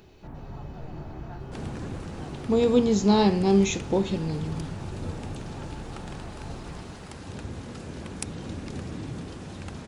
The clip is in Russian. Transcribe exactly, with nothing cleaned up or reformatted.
Мы его не знаем, нам еще похер на него.